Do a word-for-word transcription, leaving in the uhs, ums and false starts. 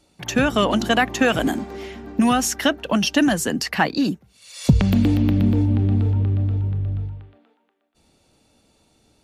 Redakteure und Redakteurinnen. Nur Skript und Stimme sind K I.